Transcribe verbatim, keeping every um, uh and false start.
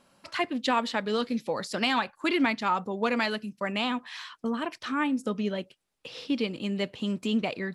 type of job should I be looking for? So now I quitted my job, but what am I looking for now? A lot of times they'll be like hidden in the painting that you're